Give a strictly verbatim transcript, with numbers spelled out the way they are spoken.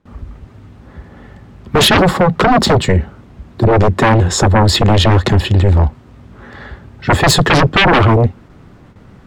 « Mon cher enfant, comment tiens-tu » demandait-elle, sa voix aussi légère qu'un fil du vent. « Je fais ce que je peux, ma reine. »